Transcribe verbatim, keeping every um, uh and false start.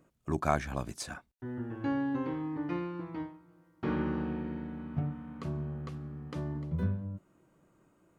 Lukáš Hlavica.